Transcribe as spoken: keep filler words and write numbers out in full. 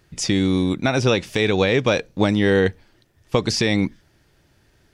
to not necessarily like fade away, but when you're focusing